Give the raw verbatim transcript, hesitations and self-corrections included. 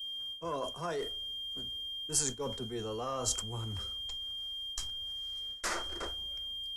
Oh, hi. This has got to be the last one.